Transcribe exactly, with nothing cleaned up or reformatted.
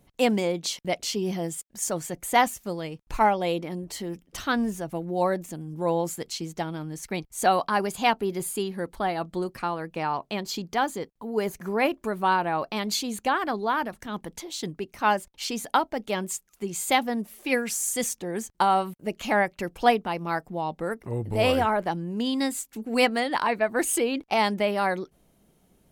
image that she has so successfully parlayed into tons of awards and roles that she's done on the screen. So I was happy to see her play a blue-collar gal, and she does it with great bravado, and she's got a lot of competition because she's up against the seven fierce sisters of the character played by Mark Wahlberg. Oh boy. They are the meanest women I've ever seen, and they are